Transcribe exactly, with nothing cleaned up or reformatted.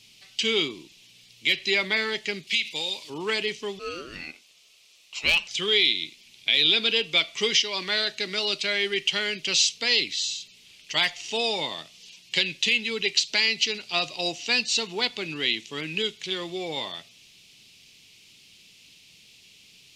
Two, get the American people ready for war. Three, a limited but crucial American military return to space. Track four, continued expansion of offensive weaponry for a nuclear war.